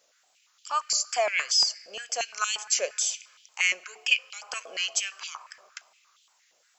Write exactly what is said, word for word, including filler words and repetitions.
Cox Terrace, Newton Life Church, and Bukit Batok Nature Park.